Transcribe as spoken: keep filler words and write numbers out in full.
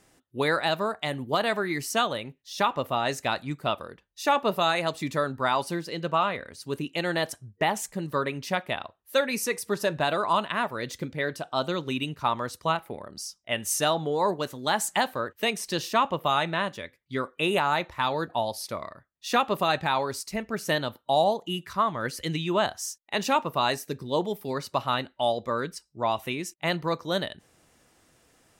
Wherever and whatever you're selling, Shopify's got you covered. Shopify helps you turn browsers into buyers with the internet's best converting checkout, thirty-six percent better on average compared to other leading commerce platforms. And sell more with less effort thanks to Shopify Magic, your A I-powered all-star. Shopify powers ten percent of all e-commerce in the U S, and Shopify's the global force behind Allbirds, Rothy's, and Brooklinen.